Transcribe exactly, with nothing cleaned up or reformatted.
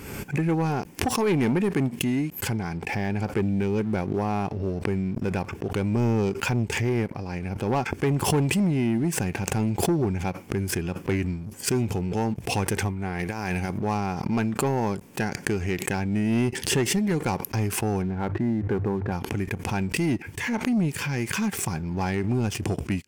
เรียกได้ว่าพวกเขาเองเนี่ยไม่ได้เป็นกี๊ขนาดแท้นะครับเป็นเนิร์ดแบบว่าโอ้โหเป็นระดับโปรแกรมเมอร์ขั้นเทพอะไรนะครับแต่ว่าเป็นคนที่มีวิสัยทัศน์ทั้งคู่นะครับเป็นศิลปินซึ่งผมก็พอจะทำนายได้นะครับว่ามันก็จะเกิดเหตุการณ์นี้เช่นเดียวกับ iPhone นะครับที่เติบโตจากผลิตภัณฑ์ที่แทบไม่มีใครคาดฝันไว้เมื่อสิบหกปี